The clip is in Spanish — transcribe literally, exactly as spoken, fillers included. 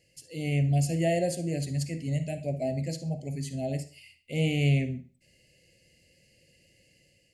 eh, más allá de las obligaciones que tienen tanto académicas como profesionales, eh,